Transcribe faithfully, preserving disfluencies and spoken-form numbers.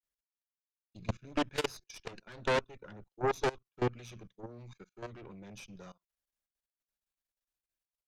Die Geflügelpest stellt eindeutig eine große tödliche Bedrohung für Vögel und Menschen dar.